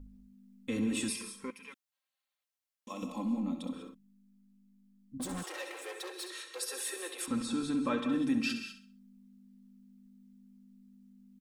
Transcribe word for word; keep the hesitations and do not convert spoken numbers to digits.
Ähnliches hörte der alle paar Monate. So hatte er gewettet, dass der Finne die Französin bald in den Wind